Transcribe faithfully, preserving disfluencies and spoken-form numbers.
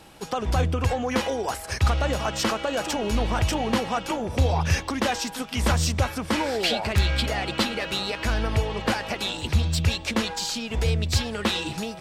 歌るタイトル思いを追わす片や八片や蝶の葉蝶の葉同胞繰り出し突き差し出すフロー光きらりきらびやかな物語導く道しるべ道のり